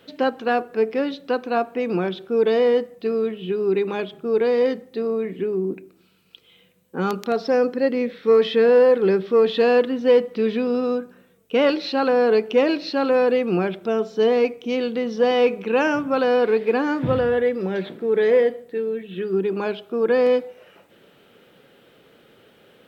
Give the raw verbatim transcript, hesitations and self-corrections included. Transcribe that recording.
Je t'attrape, que je t'attrape, et moi je courais toujours, et moi je courais toujours. En passant près du faucheur, le faucheur disait toujours « Quelle chaleur, quelle chaleur !» Et moi je pensais qu'il disait « Grand voleur, grand voleur !» Et moi je courais toujours, et moi je courais